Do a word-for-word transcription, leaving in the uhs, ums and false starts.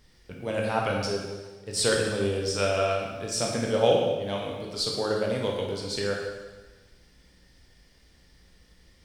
When it happens, it, it certainly is uh, it's something to behold, you know, with the support of any local business here.